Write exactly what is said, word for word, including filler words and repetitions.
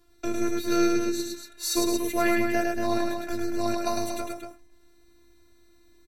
Sort of flame that night and the night after.